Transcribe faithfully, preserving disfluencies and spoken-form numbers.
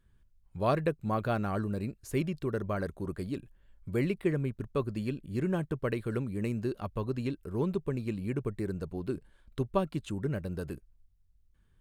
Wardak மாகாண ஆளுநரின் செய்தித் தொடர்பாளர் கூறுகையில், வெள்ளிக்கிழமை பிற்பகுதியில் இரு நாட்டுப் படைகளும் இணைந்து அப்பகுதியில் ரோந்துப் பணியில் ஈடுபட்டிருந்தபோது துப்பாக்கிச் சூடு நடந்தது.